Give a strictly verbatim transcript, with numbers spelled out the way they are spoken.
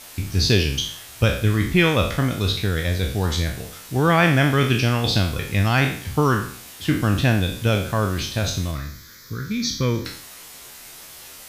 decisions. But the repeal of permitless carry, as if, for example, were I a member of the General Assembly and I heard Superintendent Doug Carter's testimony, where he spoke